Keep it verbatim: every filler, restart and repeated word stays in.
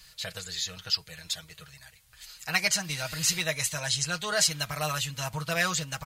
certes decisions que superen l'àmbit ordinari. En aquest sentit, al principi d'aquesta legislatura, si hem de parlar de la Junta de Portaveus, hem de